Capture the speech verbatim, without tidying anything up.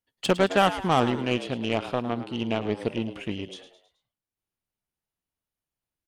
Tybed all Mali wneud hynny achos mam gi newydd yr un pryd?